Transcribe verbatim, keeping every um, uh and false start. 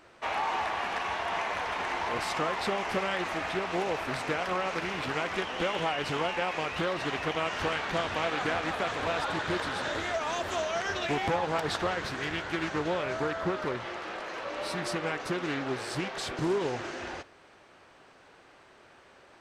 Well, strike zone tonight for Jim Wolf is down around the knees. You're not getting belt highs. So right now, Montero's going to come out and try and calm Miley down. He thought the last two pitches were belt high strikes, and he didn't get either one. And very quickly, see some activity with Zeke Spruill.